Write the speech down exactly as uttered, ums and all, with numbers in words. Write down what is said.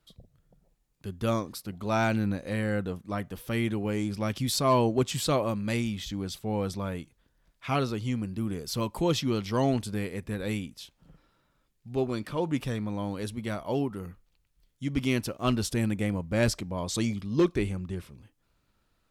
The dunks, the gliding in the air, the like the fadeaways. Like you saw, what you saw amazed you as far as like, how does a human do that? So, of course, you were drawn to that at that age. But when Kobe came along, as we got older, you began to understand the game of basketball. So you looked at him differently.